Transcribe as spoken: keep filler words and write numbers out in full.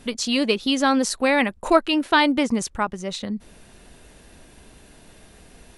it to you that he's on the square and a corking fine business proposition.